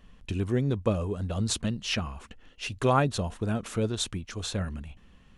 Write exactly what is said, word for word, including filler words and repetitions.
Delivering the bow and unspent shaft, she glides off without further speech or ceremony.